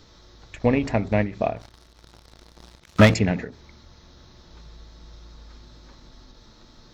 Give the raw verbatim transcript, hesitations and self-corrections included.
twenty times ninety-five. nineteen hundred.